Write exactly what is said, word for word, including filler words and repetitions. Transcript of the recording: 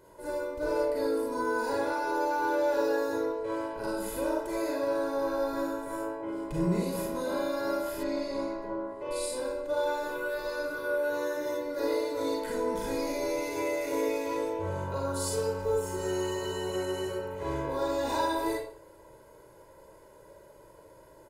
Beneath my feet, set by a river, and it made me complete. Oh, simple thing, where have you